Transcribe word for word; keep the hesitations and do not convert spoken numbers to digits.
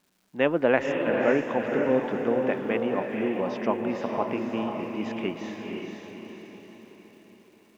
Nevertheless, I'm very comfortable to know that many of you were strongly supporting me in this case.